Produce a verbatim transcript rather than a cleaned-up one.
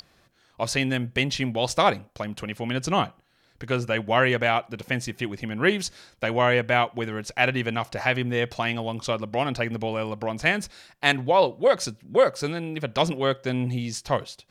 I've seen them bench him while starting, play him twenty-four minutes a night, because they worry about the defensive fit with him and Reeves. They worry about whether it's additive enough to have him there playing alongside LeBron and taking the ball out of LeBron's hands. And while it works, it works. And then if it doesn't work, then he's toast.